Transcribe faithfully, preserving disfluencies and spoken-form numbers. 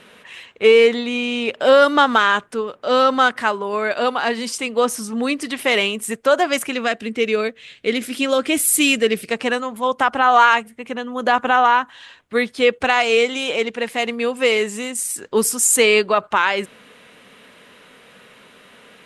Ele ama mato, ama calor, ama. A gente tem gostos muito diferentes e toda vez que ele vai pro interior, ele fica enlouquecido, ele fica querendo voltar pra lá, fica querendo mudar pra lá, porque pra ele, ele prefere mil vezes o sossego, a paz.